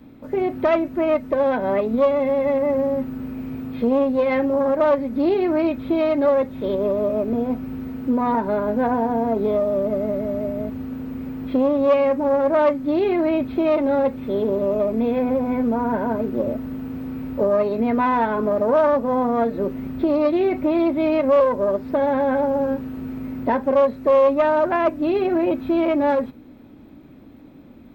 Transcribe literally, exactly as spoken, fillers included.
Питає, чиєму роздівичі ночами магає, чиєму роздівичі ночами має. Ой, нема морозу, тільки зіроса, та простояла дівчина